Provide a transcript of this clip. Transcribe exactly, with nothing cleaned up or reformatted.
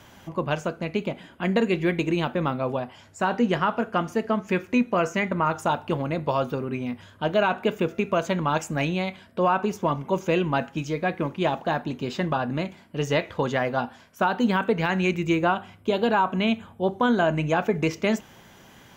को भर सकते हैं, ठीक है। अंडर ग्रेजुएट डिग्री यहाँ पे मांगा हुआ है। साथ ही यहाँ पर कम से कम पचास परसेंट मार्क्स आपके होने बहुत ज़रूरी हैं। अगर आपके पचास परसेंट मार्क्स नहीं हैं तो आप इस फॉर्म को फिल मत कीजिएगा, क्योंकि आपका एप्लीकेशन बाद में रिजेक्ट हो जाएगा। साथ ही यहाँ पे ध्यान ये दीजिएगा कि अगर आपने ओपन लर्निंग या फिर डिस्टेंस